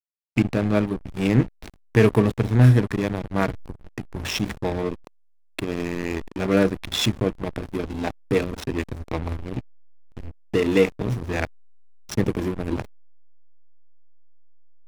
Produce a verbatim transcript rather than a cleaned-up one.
pintando algo bien, pero con los personajes que lo querían armar, tipo She-Hulk, que la verdad es que She-Hulk me ha parecido la peor serie que sacó Marvel, de lejos, o sea, siento que es una de las